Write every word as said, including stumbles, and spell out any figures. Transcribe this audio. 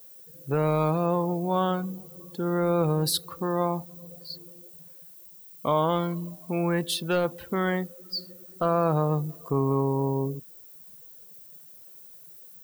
The wondrous cross on which the Prince of Glory